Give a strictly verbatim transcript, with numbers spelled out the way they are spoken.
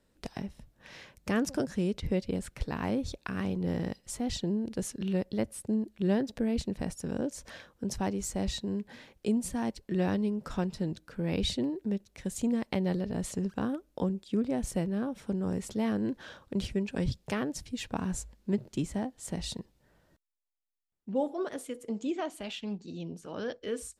Dive. Ganz konkret hört ihr jetzt gleich eine Session des le- letzten Learnspiration Festivals, und zwar die Session Inside Learning Content Creation mit Christina Enderle da Silva und Julia Senner von Neues Lernen, und ich wünsche euch ganz viel Spaß mit dieser Session. Worum es jetzt in dieser Session gehen soll, ist